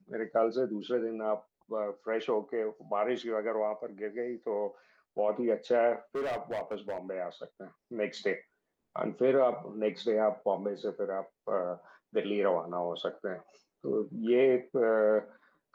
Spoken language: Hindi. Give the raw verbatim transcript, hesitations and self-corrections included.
मेरे ख्याल से दूसरे दिन आप फ्रेश होके, बारिश अगर वहां पर गिर गई तो बहुत ही अच्छा है, फिर आप वापस बॉम्बे आ सकते हैं नेक्स्ट डे, और फिर आप नेक्स्ट डे आप बॉम्बे से फिर आप दिल्ली रवाना हो सकते हैं। तो ये